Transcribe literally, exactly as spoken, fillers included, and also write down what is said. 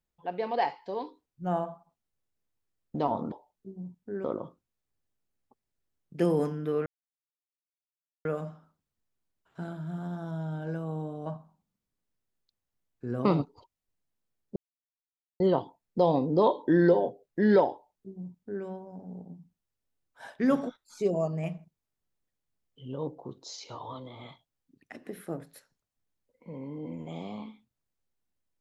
L'abbiamo detto? No, Dondolo. dondolo. Ah, lo, Mm. lo, Lo, dondo, lo, lo. lo, locuzione. Locuzione. Eh, per forza. Ne,